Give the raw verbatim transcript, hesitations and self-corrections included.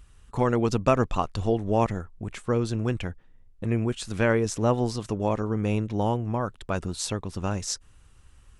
The corner was a butter pot to hold water, which froze in winter, and in which the various levels of the water remained long marked by those circles of ice.